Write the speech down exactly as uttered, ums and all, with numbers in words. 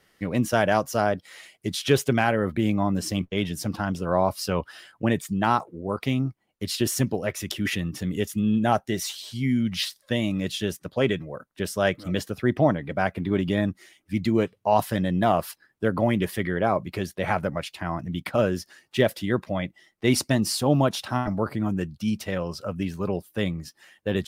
you know, inside, outside. It's just a matter of being on the same page, and sometimes they're off. So when it's not working, it's just simple execution to me. It's not this huge thing. It's just the play didn't work. Just like right. you missed a three pointer, get back and do it again. If you do it often enough, they're going to figure it out because they have that much talent. And because, Jeff, to your point, they spend so much time working on the details of these little things that it's